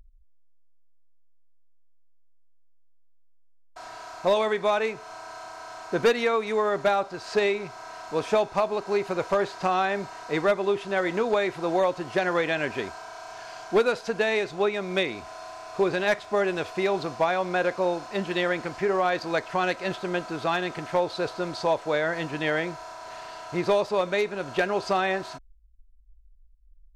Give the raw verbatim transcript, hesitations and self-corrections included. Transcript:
Hello everybody. The video you are about to see will show publicly for the first time a revolutionary new way for the world to generate energy. With us today is William Mee, who is an expert in the fields of biomedical engineering, computerized electronic instrument design and control systems, software engineering. He's also a maven of general science,